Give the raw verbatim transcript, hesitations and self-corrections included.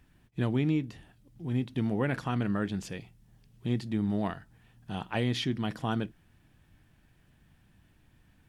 You know, we need we need to do more. We're in a climate emergency. We need to do more. Uh, I issued my climate